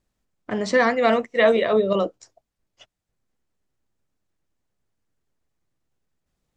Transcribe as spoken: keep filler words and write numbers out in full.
انا شايل عندي معلومات كتير قوي قوي غلط.